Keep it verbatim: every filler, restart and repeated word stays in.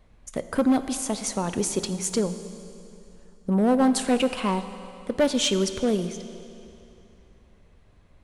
that could not be satisfied with sitting still. The more wants Frederick had, the better she was pleased.